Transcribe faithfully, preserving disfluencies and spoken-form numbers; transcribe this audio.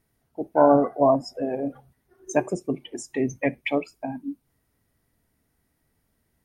Cooper was a successful stage actor and